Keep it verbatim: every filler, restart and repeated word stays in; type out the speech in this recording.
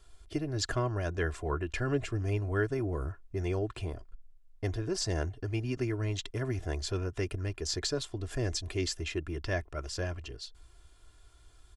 Kit and his comrade, therefore, determined to remain where they were, in the old camp, and to this end immediately arranged everything so that they could make a successful defense in case they should be attacked by the savages.